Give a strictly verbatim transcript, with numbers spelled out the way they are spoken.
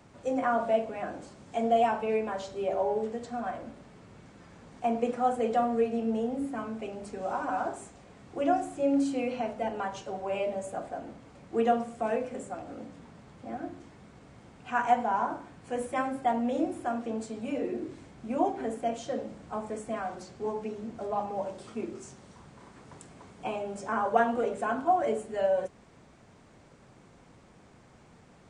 in our background, and they are very much there all the time. And because they don't really mean something to us, we don't seem to have that much awareness of them. We don't focus on them. Yeah? However, for sounds that mean something to you, your perception of the sound will be a lot more acute. And uh, one good example is the